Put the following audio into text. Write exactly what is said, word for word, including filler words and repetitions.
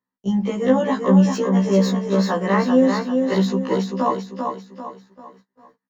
Integró las comisiones de Asuntos Agrarios, Presupuesto,